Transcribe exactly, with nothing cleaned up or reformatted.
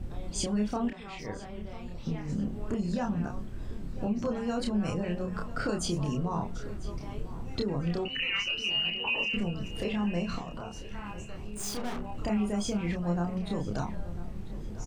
行为方式是嗯不一样的。我们不能要求每个人都客气礼貌，对我们都这种非常美好的期望，但是在现实生活当中做不到。